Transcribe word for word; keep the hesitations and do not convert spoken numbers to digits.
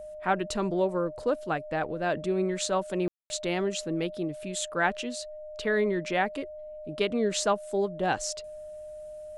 How to tumble over a cliff like that without doing yourself any worse damage than making a few scratches, tearing your jacket, and getting yourself full of dust.